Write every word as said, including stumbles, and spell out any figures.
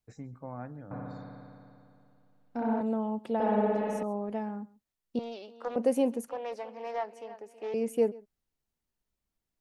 Cinco años. Ah, no, claro, te sobra. ¿Y cómo te sientes con ella en general? ¿Sientes que sí es